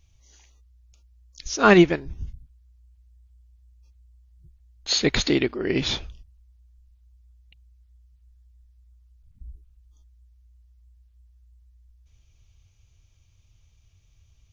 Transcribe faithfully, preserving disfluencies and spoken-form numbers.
It's not even sixty degrees.